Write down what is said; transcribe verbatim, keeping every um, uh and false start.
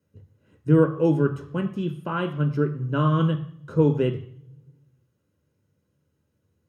There are over twenty-five hundred non-COVID